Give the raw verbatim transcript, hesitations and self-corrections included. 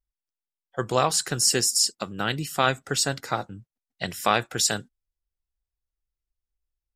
Her blouse consists of ninety-five percent cotton and five percent